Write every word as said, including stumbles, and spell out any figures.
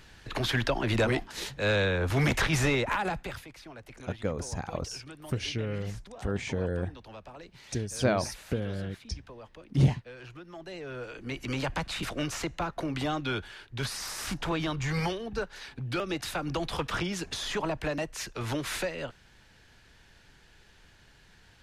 Consultant, évidemment. Oui. Euh, vous maîtrisez à la perfection la technologie. A ghost house. Je me demande For sure. For sure. Dont on va parler. Disrespect. Du PowerPoint. Yeah. Euh, je me demandais, euh, mais il n'y a pas de chiffre. On ne sait pas combien de, de citoyens du monde, d'hommes et de femmes d'entreprise sur la planète vont faire